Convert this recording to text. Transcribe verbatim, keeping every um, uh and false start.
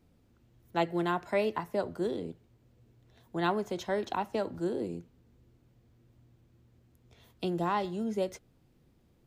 Like when I prayed, I felt good. When I went to church, I felt good. And God used that to